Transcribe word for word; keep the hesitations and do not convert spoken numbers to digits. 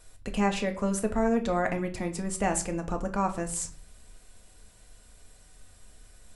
The cashier closed the parlor door and returned to his desk in the public office.